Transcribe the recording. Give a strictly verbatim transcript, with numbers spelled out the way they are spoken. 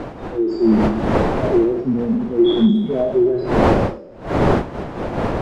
There was some, uh, there was some indications throughout the rest of